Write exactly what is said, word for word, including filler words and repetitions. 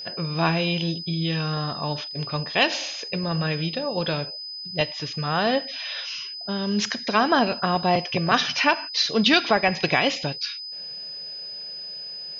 weil ihr auf dem Kongress immer mal wieder oder letztes Mal ähm, Skriptdrama-Arbeit gemacht habt und Jörg war ganz begeistert.